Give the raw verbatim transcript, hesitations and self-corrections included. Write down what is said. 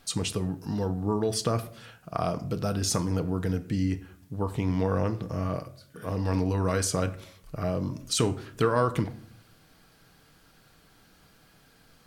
so much the more rural stuff, uh, but that is something that we're going to be working more on, uh, on more on the low-rise side. Um, so there are. Comp-